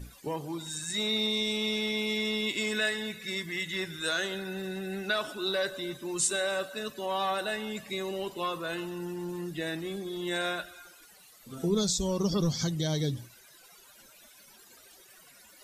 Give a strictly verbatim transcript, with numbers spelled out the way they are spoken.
وهزي إليك بجذع النخلة تساقط عليك رطبا جنيا. una soo ruxrux xaggaaga